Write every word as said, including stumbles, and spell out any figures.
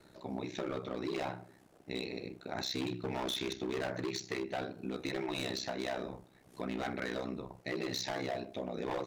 como hizo el otro día, eh, así como si estuviera triste y tal. Lo tiene muy ensayado con Iván Redondo. Él ensaya el tono de voz